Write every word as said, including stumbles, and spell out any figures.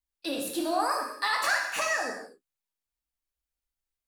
エスキモンアタック！